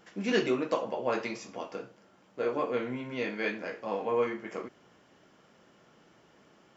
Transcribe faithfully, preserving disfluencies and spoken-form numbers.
usually they only talk about what I think is important. Like what when me me and Van like oh why why we break up.